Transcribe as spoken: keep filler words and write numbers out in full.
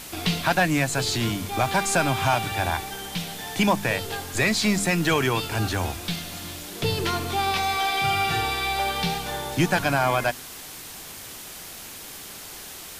肌に優しい若草のハーブからティモテ全身洗浄料誕生。豊かな泡立ち